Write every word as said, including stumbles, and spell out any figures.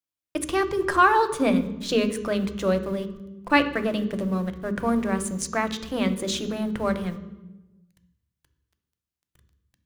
"It's Captain Carlton!" she exclaimed joyfully, quite forgetting for the moment her torn dress and scratched hands as she ran toward him.